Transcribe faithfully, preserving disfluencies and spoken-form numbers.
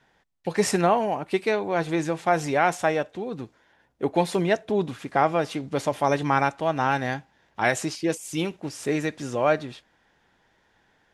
Porque senão, o que que eu, às vezes eu fazia, ah, saía tudo, eu consumia tudo, ficava, tipo, o pessoal fala de maratonar, né? Aí assistia cinco, seis episódios.